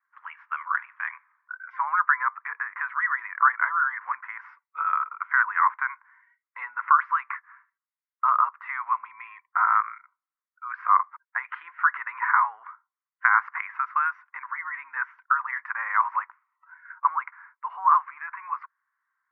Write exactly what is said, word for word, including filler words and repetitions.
replace them or anything. So I want to bring up, because rereading it, right, I reread One Piece uh, fairly often, and the first, like, uh, up to when we meet um, Usopp, I keep forgetting how fast-paced this was, and rereading this earlier today, I was like, I'm like, the whole Alvida thing was